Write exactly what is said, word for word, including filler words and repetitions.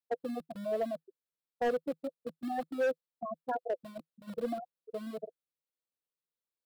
നടക്കുന്ന സമ്മേളനത്തിൽ പരിശുദ്ധ ഇഗ്നാത്തിയോസ് സാക്ഷാ പ്രഥമൻ, മന്ത്രിമാർ തുടങ്ങിയവർ